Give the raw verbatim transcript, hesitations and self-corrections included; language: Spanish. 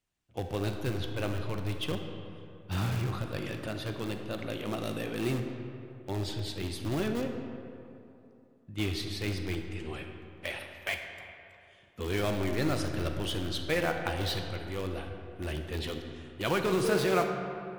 o ponerte en espera, mejor dicho. Ay, ojalá y alcance a conectar la llamada de Evelyn. once sesenta y nueve, dieciséis veintinueve. Perfecto. Todo iba muy bien hasta que la puse en espera. Ahí se perdió la, la intención. Ya voy con usted, señora.